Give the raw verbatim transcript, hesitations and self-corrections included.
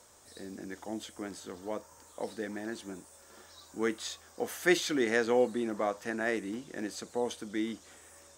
and, and the consequences of what of their management, which officially has all been about ten eighty, and it's supposed to be